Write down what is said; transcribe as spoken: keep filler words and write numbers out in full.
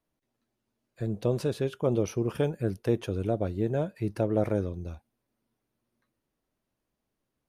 Entonces es cuando surgen el techo de la ballena y tabla redonda.